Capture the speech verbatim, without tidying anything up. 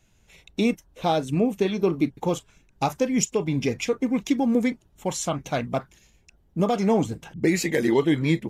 It has moved a little bit because after you stop injection, it will keep on moving for some time, but nobody knows that. Basically, what we need to